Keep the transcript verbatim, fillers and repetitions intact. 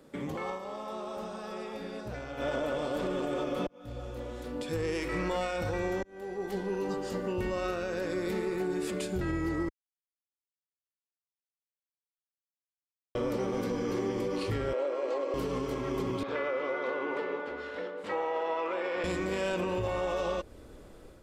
Take my whole life too. I can't help falling in love.